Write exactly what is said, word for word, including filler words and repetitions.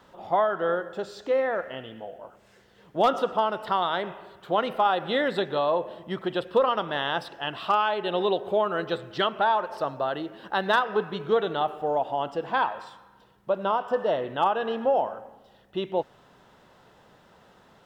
harder to scare anymore. Once upon a time, twenty-five years ago, you could just put on a mask and hide in a little corner and just jump out at somebody, and that would be good enough for a haunted house. But not today, not anymore. People